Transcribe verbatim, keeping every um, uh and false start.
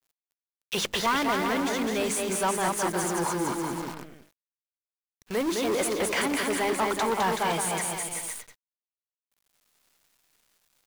Ich plane, München nächsten Sommer zu besuchen. München ist bekannt für sein Oktoberfest.